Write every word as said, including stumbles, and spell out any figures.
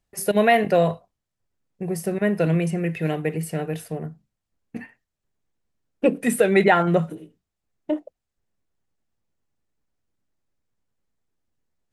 questo momento, in questo momento non mi sembri più una bellissima persona. Ti sto invidiando.